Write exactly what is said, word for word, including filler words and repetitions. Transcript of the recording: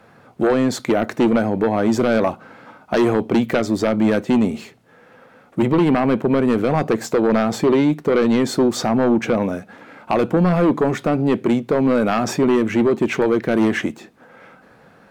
vojensky aktívneho Boha Izraela a jeho príkazu zabíjať iných. V Biblii máme pomerne veľa textov o násilí, ktoré nie sú samoučelné, ale pomáhajú konštantne prítomné násilie v živote človeka riešiť.